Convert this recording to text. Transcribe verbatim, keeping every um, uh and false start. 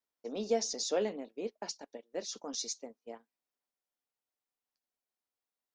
Las semillas se suelen hervir hasta perder su consistencia.